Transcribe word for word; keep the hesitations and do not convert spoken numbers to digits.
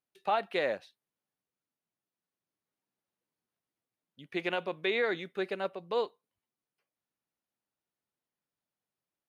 podcast. You picking up a beer or you picking up a book?